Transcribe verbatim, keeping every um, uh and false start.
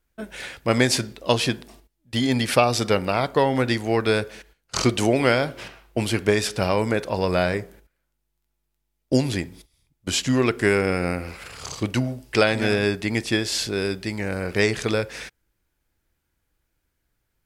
Maar mensen, als je die in die fase daarna komen, die worden gedwongen om zich bezig te houden met allerlei onzin. Bestuurlijke gedoe, kleine ja. dingetjes, uh, dingen regelen.